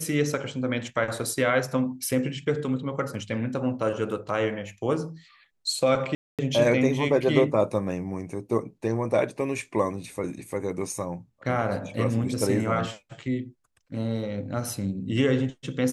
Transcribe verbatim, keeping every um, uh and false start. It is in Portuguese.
e essa questão também dos pais sociais, então sempre despertou muito meu coração. A gente tem muita vontade de adotar, eu e minha esposa, só que a gente É, eu tenho entende vontade de que, adotar também, muito. Eu tô- tenho vontade, estou nos planos de fazer, de fazer adoção cara, nos é próximos muito assim, três eu acho anos. que, é, assim, e a gente pensa